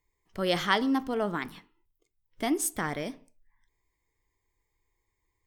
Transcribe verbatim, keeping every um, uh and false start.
Pojechali na polowanie. Ten stary